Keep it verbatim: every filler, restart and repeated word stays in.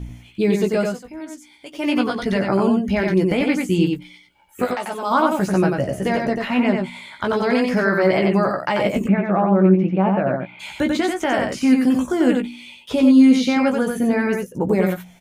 years ago. So parents, they can't even look to their own parenting that they receive for, as a model for some of this. They're, they're kind of on a learning curve, and, and we're, I think parents are all learning together. But just to, to conclude, can you share with listeners where